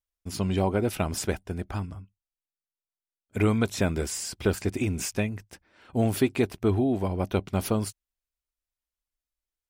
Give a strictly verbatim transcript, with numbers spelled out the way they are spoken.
som jagade fram svetten i pannan. Rummet kändes plötsligt instängt och hon fick ett behov av att öppna fönstret.